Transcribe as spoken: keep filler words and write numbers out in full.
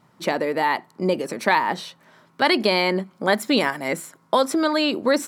each other that niggas are trash. But again, let's be honest. Ultimately, we're